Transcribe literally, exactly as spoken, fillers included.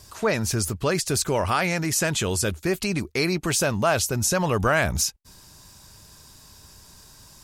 Quince is the place to score high-end essentials at fifty to eighty percent less than similar brands.